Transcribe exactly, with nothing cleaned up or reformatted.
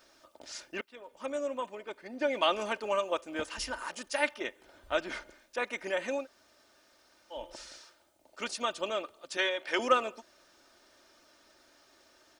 이렇게 화면으로만 보니까 굉장히 많은 활동을 한 것 같은데요. 사실은 아주 짧게, 아주 짧게 그냥 행운. 어, 그렇지만 저는 제 배우라는 꿈